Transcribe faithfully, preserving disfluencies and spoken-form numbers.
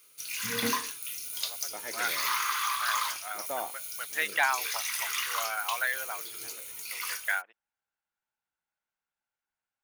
ก็ให้คะแนนแล้วก็เหมือนเพลงกาวของของตัวเอาไลเออร์เราใช่ไหมมันจะมีตัวเพลงกาว